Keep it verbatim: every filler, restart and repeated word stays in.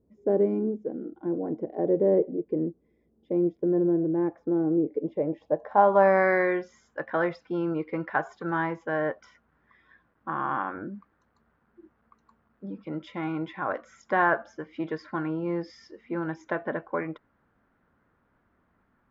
settings and I want to edit it, you can change the minimum, the maximum, you can change the colors, the color scheme, you can customize it. Um, you can change how it steps if you just want to use, if you want to step it according to